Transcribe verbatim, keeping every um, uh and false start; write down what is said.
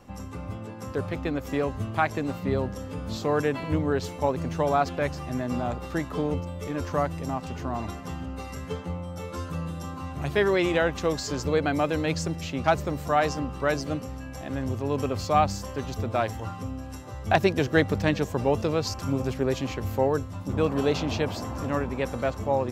They're picked in the field, packed in the field, sorted, numerous quality control aspects, and then uh, pre-cooled in a truck and off to Toronto. My favorite way to eat artichokes is the way my mother makes them. She cuts them, fries them, breads them, and then with a little bit of sauce, they're just to die for. I think there's great potential for both of us to move this relationship forward. We build relationships in order to get the best quality.